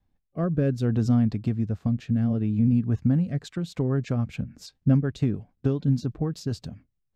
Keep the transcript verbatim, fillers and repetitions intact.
Our beds are designed to give you the functionality you need with many extra storage options. Number two, built-in support system.